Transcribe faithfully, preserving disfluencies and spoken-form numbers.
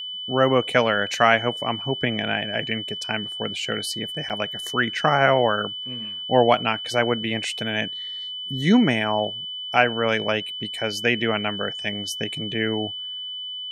Robo Killer a try. Hope I'm hoping, and I, I didn't get time before the show to see if they have like a free trial or mm. or whatnot, because I would be interested in it. YouMail I really like because they do a number of things. They can do